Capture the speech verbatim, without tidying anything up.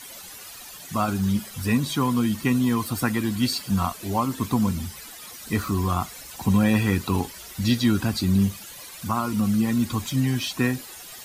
バールに全焼の生贄を捧げる儀式が終わるとともに、エフーはこの衛兵と侍従たちにバールの宮に突入して